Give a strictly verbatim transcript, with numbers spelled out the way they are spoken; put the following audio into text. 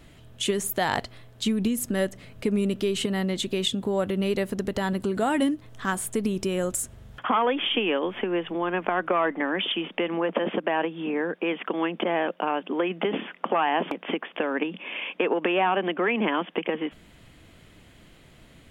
Just that, Judy Smith, Communication and Education Coordinator for the Botanical Garden, has the details. Holly Shields, who is one of our gardeners, she's been with us about a year, is going to uh, lead this class at six thirty. It will be out in the greenhouse because it's